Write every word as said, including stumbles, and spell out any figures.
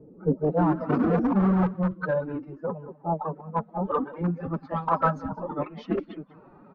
Reverence ndetse no kuganiriza umukobwa abona ko abarenzeho cyangwa azi ko abarusha icyo